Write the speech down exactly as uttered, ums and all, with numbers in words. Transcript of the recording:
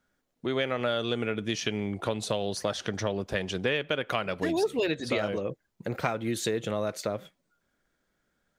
We went on a limited edition console slash controller tangent there, but it kind of... It was related to so, Diablo and cloud usage and all that stuff.